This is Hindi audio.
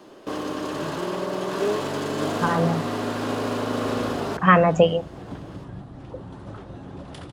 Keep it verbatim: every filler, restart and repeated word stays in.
खाना खाना चाहिए।